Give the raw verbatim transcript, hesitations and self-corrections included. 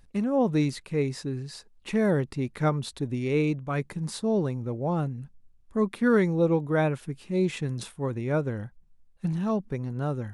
In all these cases, charity comes to the aid by consoling the one, procuring little gratifications for the other, and helping another.